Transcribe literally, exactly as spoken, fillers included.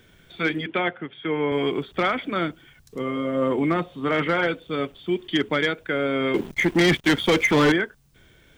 Не так все страшно. У нас заражается в сутки порядка чуть меньше трехсот человек.